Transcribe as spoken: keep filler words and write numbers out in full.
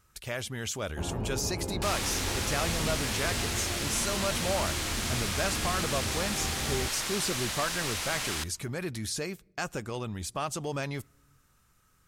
Cashmere sweaters from just sixty bucks, Italian leather jackets, and so much more. And the best part about Quince, they exclusively partner with factories committed to safe, ethical, and responsible manufacturing.